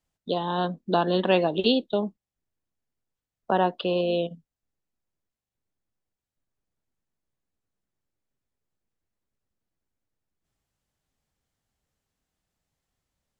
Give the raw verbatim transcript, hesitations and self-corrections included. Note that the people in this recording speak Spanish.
ya darle el regalito para que,